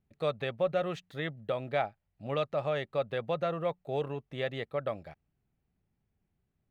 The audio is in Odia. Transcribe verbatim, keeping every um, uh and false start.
ଏକ ଦେବଦାରୁ ଷ୍ଟ୍ରିପ୍ ଡଙ୍ଗା ମୂଳତଃ ଏକ ଦେବଦାରୁର କୋର୍‌ରୁ ତିଆରି ଏକ ଡଙ୍ଗା ।